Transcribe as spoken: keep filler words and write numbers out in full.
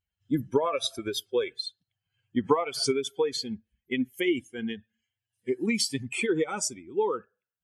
You've brought us to this place. You brought us to this place in, in faith and in, at least in curiosity. Lord,